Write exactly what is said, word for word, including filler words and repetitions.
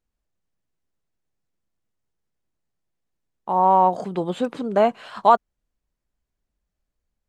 아, 그럼 너무 슬픈데? 아,